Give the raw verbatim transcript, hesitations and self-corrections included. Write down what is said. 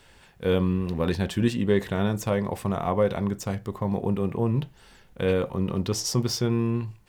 ähm, weil ich natürlich eBay Kleinanzeigen auch von der Arbeit angezeigt bekomme und, und, und. Äh, und, und das ist so ein bisschen,